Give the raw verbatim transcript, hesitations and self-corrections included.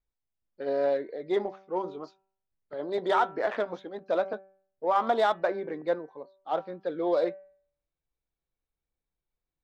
جيم اوف ثرونز مثلا، فاهمني؟ بيعبي اخر موسمين ثلاثه هو عمال يعبي اي برنجان وخلاص، عارف انت اللي هو ايه.